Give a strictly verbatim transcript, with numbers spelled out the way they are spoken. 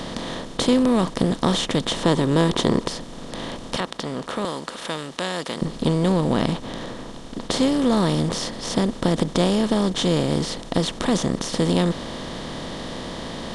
two Moroccan ostrich feather merchants, Captain Krog from Bergen in Norway, two lions sent by the Dey of Algiers as presents to the Emperor.